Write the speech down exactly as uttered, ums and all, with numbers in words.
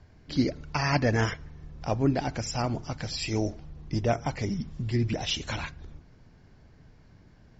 ke adana abin da aka samu aka siyo idan aka yi girbi a shekara.